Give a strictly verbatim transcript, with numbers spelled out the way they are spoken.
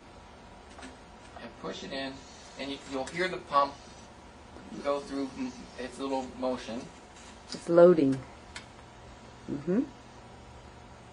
and push it in, and you, you'll hear the pump go through its little motion. It's loading. Mm-hmm.